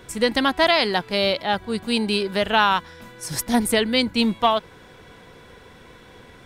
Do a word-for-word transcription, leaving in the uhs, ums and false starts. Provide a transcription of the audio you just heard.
Presidente Mattarella, che, a cui quindi verrà sostanzialmente imposto